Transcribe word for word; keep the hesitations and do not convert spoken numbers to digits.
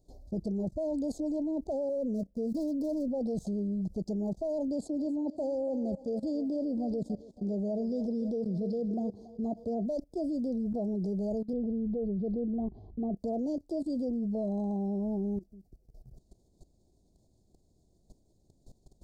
Faites-moi faire des souliers, mon père, mettez-y des rubans dessus. Faites-moi faire des souliers, mon père, mettez-y des rubans dessus. Des verts, des gris, des rouges, des blancs. Mon père, mettez-y des rubans. Des verts, des gris, des rouges, des blancs. Mon père, mettez-y des rubans.